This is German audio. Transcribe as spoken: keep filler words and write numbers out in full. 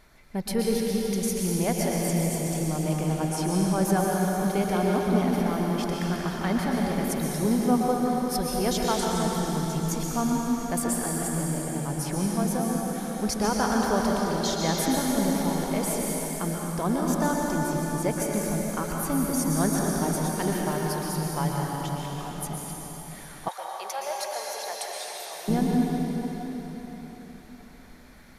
Natürlich gibt es viel mehr zu erzählen zum Thema Mehrgenerationenhäuser und wer da noch mehr erfahren möchte, kann auch einfach in der letzten Juniwoche zur Heerstraße hundertfünfundsiebzig kommen. Das ist eines der Mehrgenerationenhäuser und da beantwortet Ulla Sterzenbach von der V H S am Donnerstag, den siebten sechsten von achtzehn bis neunzehn Uhr dreißig alle Fragen zu diesem Wahlberechtigungskonzept. Auch im Internet können Sie sich natürlich informieren.